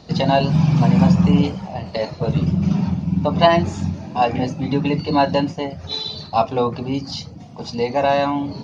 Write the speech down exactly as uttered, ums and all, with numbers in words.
Channel money मस्ती and take for you. तो friends, आज मैं इस वीडियो क्लिप के माध्यम से आप लोगों के बीच कुछ लेकर आया हूँ